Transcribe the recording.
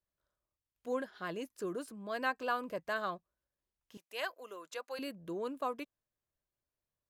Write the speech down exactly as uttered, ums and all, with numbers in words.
पूण हालीं चडूच मनाक लावन घेतां हांव. कितेंय उलोवचे पयलीं दोन फावटीं